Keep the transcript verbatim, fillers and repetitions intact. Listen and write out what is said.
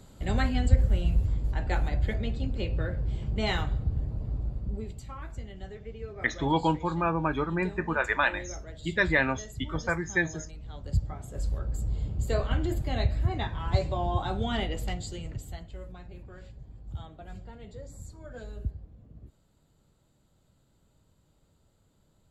I know my hands are clean. I've got my printmaking paper. Now, we've talked in another video about Estuvo conformado mayormente por alemanes, italianos y costarricenses. So I'm just going to kind of eyeball. I want it essentially in the center of my paper, um, but I'm going to just sort of